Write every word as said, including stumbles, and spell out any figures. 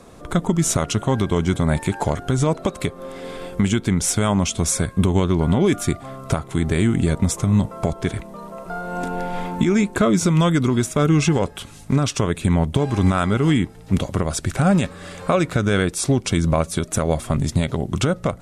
kako bi sačekao da dođe do neke korpe za otpadke. Međutim, sve ono što se dogodilo na ulici, takvu ideju jednostavno potire. Ili, kao i za mnoge druge stvari u životu, naš čovjek je imao dobru nameru i dobro vaspitanje, ali kada je već slučaj izbacio celofan iz njegovog džepa,